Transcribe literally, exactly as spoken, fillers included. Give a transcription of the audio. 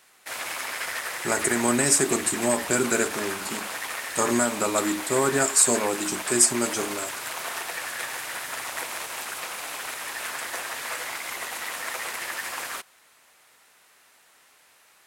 La Cremonese continuò a perdere punti, tornando alla vittoria solo alla diciottesima giornata.